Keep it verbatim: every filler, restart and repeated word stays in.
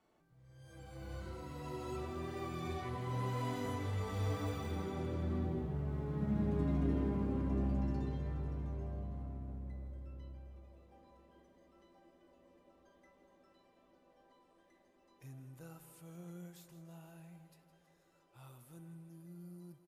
In the first light of a new